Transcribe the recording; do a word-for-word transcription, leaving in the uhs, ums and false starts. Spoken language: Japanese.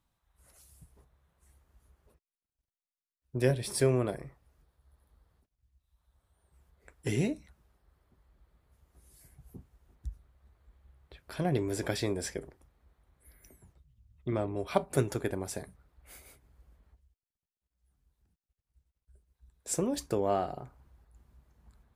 である必要もない。えかなり難しいんですけど。今もうはっぷん解けてません。その人は、